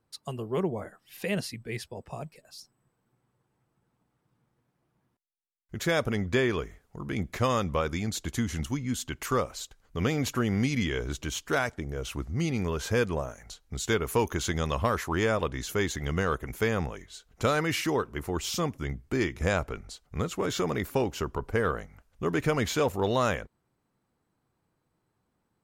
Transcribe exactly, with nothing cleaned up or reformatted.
on the RotoWire Fantasy Baseball Podcast. It's happening daily. We're being conned by the institutions we used to trust. The mainstream media is distracting us with meaningless headlines instead of focusing on the harsh realities facing American families. Time is short before something big happens, and that's why so many folks are preparing. They're becoming self-reliant.